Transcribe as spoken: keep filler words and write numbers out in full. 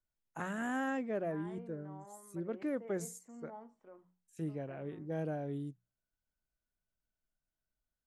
Ah, Ay, Garavito. no, Sí, hombre, porque ese es pues un monstruo, sí, Garabi- totalmente. Garavito.